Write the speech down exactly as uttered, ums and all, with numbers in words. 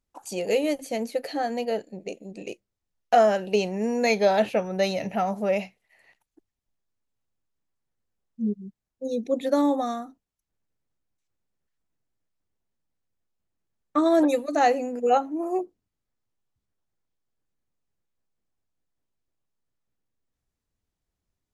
几个月前去看那个林林呃林那个什么的演唱会，嗯，你不知道吗？哦，你不咋听歌？